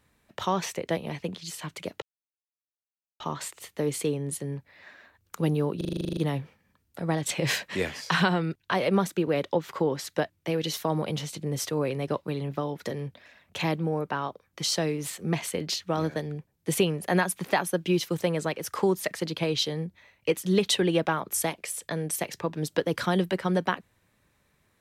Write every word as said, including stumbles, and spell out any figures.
past it, don't you? I think you just have to get past those scenes, and when you're, you know, a relative. Yes. Um, I, it must be weird, of course, but they were just far more interested in the story, and they got really involved and cared more about the show's message rather yeah. than the scenes. And that's the that's the beautiful thing, is like, it's called Sex Education. It's literally about sex and sex problems, but they kind of become the